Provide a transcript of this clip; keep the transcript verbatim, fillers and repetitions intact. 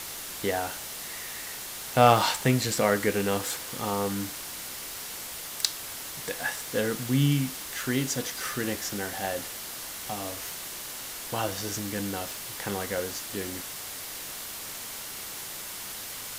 yeah, uh, things just are good enough. Um, there, we create such critics in our head of, wow, this isn't good enough, kind of like I was doing